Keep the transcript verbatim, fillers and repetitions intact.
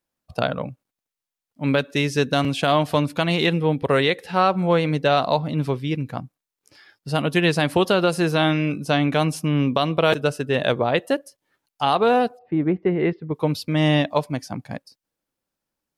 Abteilung. Und mit diese dann schauen von, kann ich irgendwo ein Projekt haben, wo ich mich da auch involvieren kann. Das hat natürlich seinen Vorteil, dass er seinen, seinen ganzen Bandbreite, dass er der erweitert. Aber viel wichtiger ist, du bekommst mehr Aufmerksamkeit.